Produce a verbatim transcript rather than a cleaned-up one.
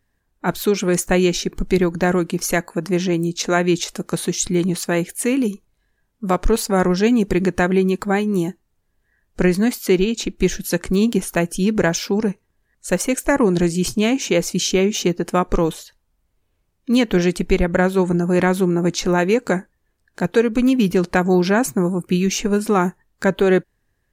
Обсуживая стоящий поперек дороги всякого движения человечества к осуществлению своих целей, вопрос вооружения и приготовления к войне. Произносятся речи, пишутся книги, статьи, брошюры, со всех сторон разъясняющие и освещающие этот вопрос. Нет уже теперь образованного и разумного человека, который бы не видел того ужасного вопиющего зла, которое